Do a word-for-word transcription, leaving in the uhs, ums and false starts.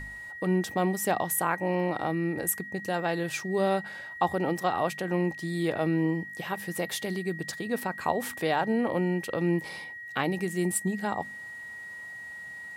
Und man muss ja auch sagen, ähm, es gibt mittlerweile Schuhe, auch in unserer Ausstellung, die ähm, ja für sechsstellige Beträge verkauft werden. Und ähm, einige sehen Sneaker auch